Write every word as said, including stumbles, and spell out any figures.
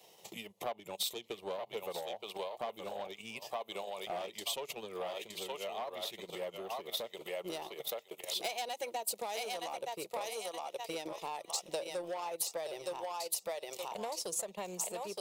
You probably don't sleep as well, if at all. As well. Probably don't want to eat. Probably don't want to uh, eat. Your social interactions uh, your social are obviously going to be adversely affected. Yeah. affected. And I think that surprises and a lot of people. Surprises a lot of the impact, the, the widespread impact. The widespread impact. And also sometimes the people